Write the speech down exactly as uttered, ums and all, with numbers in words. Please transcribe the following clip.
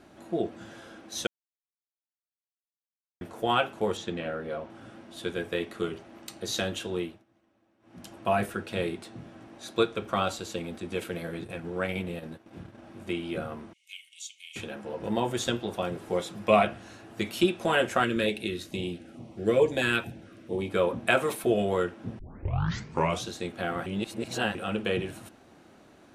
Cool. So quad core scenario, so that they could essentially bifurcate, split the processing into different areas, and rein in the um, dissipation envelope. I'm oversimplifying, of course, but the key point I'm trying to make is the roadmap where we go ever forward, processing power, unabated.